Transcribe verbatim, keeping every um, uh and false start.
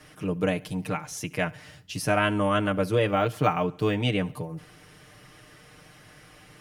breaking classica. Ci saranno Anna Basueva al flauto e Miriam Conti